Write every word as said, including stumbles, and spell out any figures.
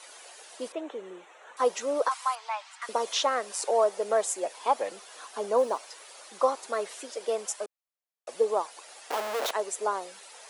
Bethinkingly, I drew up my legs, and by chance or the mercy of heaven, I know not, got my feet against a, the rock on which I was lying.